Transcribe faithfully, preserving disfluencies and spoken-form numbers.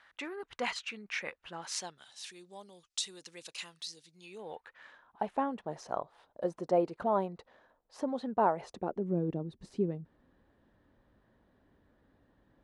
During a pedestrian trip last summer through one or two of the river counties of New York, I found myself, as the day declined, somewhat embarrassed about the road I was pursuing.